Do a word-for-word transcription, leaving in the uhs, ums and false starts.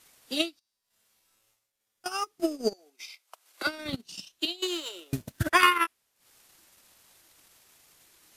It's bubbles and steam. Ah!